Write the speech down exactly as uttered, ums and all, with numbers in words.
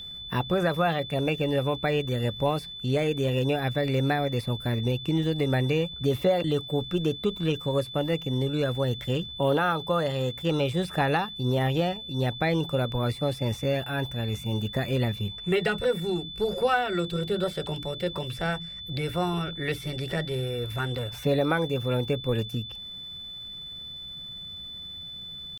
Après avoir réclamé que nous n'avons pas eu de réponse, il y a eu des réunions avec les maires de son cabinet qui nous ont demandé de faire les copies de toutes les correspondances que nous lui avons écrites. On a encore réécrit, mais jusqu'à là, il n'y a rien, il n'y a pas une collaboration sincère entre les syndicats et la ville. Mais d'après vous, pourquoi l'autorité doit se comporter comme ça devant le syndicat des vendeurs? C'est le manque de volonté politique.